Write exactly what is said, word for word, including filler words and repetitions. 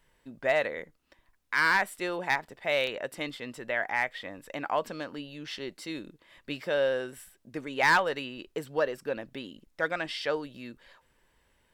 do better, I still have to pay attention to their actions. And ultimately you should too, because the reality is what it's going to be. They're going to show you